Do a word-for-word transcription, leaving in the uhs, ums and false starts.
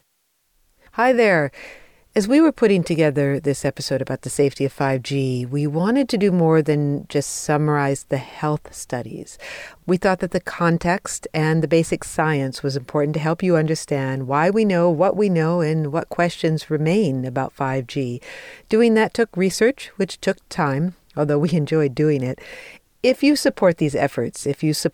Hi there. As we were putting together this episode about the safety of five G, we wanted to do more than just summarize the health studies. We thought that the context and the basic science was important to help you understand why we know what we know and what questions remain about five G. Doing that took research, which took time, although we enjoyed doing it. If you support these efforts, if you support